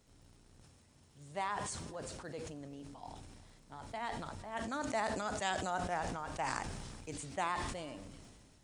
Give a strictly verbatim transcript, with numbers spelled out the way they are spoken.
That's what's predicting the meatball. Not that, not that, not that, not that, not that, not that. It's that thing.